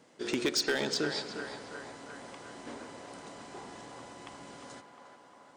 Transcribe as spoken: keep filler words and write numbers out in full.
Peak experiences?